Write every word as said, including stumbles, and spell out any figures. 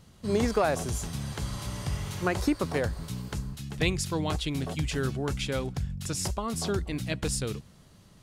These glasses. Might keep a pair. Thanks for watching the Future of Work show. To sponsor an episode